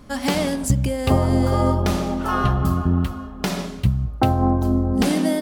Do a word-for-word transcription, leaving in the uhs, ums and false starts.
Our hands again.